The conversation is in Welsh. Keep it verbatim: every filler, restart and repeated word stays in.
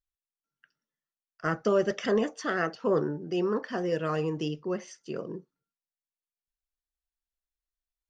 A doedd y caniatâd hwn ddim yn cael ei roi'n ddigwestiwn.